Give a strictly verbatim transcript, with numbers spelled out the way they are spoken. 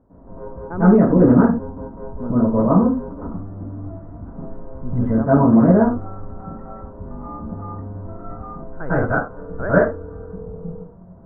Ah, mira, puede llamar. Bueno, colgamos. Insertamos moneda. Ahí está. A ver.